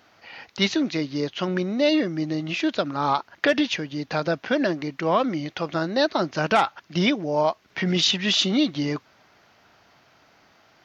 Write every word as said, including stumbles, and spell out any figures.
디승제의 총민 내유민의 니슈점라 거리초지 다다 편한게 도와미 톱산 내단 자다 리워 피미십주 신이지